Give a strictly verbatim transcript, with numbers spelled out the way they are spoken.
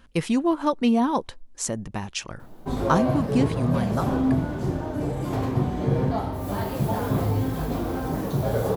"If you will help me out," said the bachelor, "I will give you my luck."